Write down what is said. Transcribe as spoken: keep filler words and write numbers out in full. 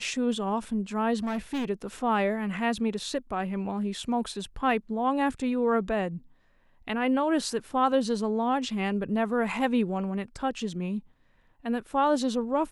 shoes off and dries my feet at the fire and has me to sit by him while he smokes his pipe long after you are abed. And I notice that Father's is a large hand but never a heavy one when it touches me, and that Father's is a rough